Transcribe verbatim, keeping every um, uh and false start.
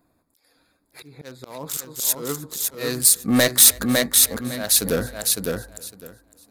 He has also served as Mexican ambassador.